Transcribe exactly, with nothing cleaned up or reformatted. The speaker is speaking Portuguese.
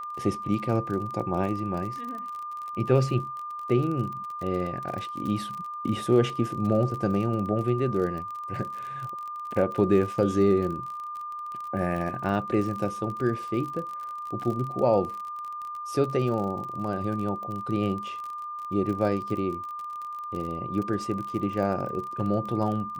você explica, ela pergunta mais e mais. Uhum. Então, assim, tem... É, acho que isso, isso acho que monta também um bom vendedor, né? Para poder fazer é, a apresentação perfeita para o público-alvo. Se eu tenho uma reunião com um cliente e ele vai querer... É, e eu percebo que ele já... Eu, eu monto lá um,